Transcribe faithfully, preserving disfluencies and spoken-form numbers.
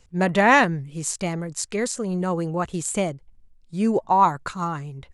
"Madame," he stammered, scarcely knowing what he said, "you are kind."